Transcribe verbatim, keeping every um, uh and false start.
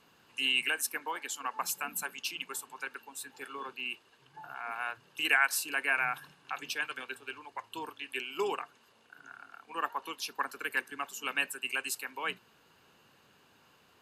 di Gladys Game Boy che sono abbastanza vicini, questo potrebbe consentir loro di uh, tirarsi la gara a vicenda. Abbiamo detto dell'uno quattordici, dell'ora uh, un'ora quattordici e quarantatré che è il primato sulla mezza di Gladys Game Boy.